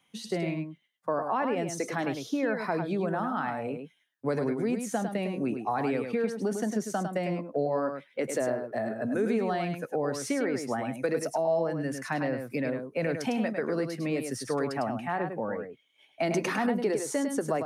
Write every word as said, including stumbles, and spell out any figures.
interesting for our audience to kind of hear how you and I, whether we read something, we audio hear, listen to something, or it's a, a, a movie length or series length, but it's all in this kind of, you know, entertainment, but really to me, it's a storytelling category. And to kind of get a sense of like,